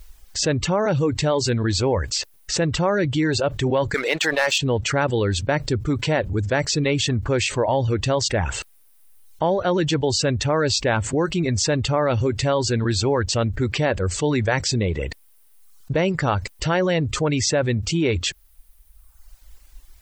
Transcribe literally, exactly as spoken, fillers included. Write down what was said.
Santara Hotels and Resorts. Santara gears up to welcome international travelers back to Phuket with vaccination push for all hotel staff. All eligible Santara staff working in Santara Hotels and Resorts on Phuket are fully vaccinated. Bangkok, Thailand twenty-seven T H